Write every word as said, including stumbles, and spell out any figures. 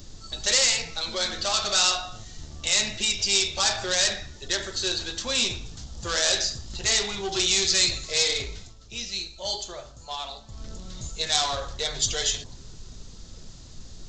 And today I'm going to talk about N P T pipe thread, the differences between threads. Today we will be using a Easy Ultra model in our demonstration.